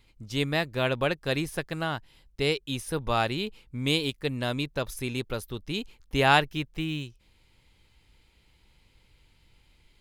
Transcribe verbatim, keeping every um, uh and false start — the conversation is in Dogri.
जे में गड़बड़ करी सकनां ते इस बारी में इक नमीं तफसीली प्रस्तुति त्यार कीती।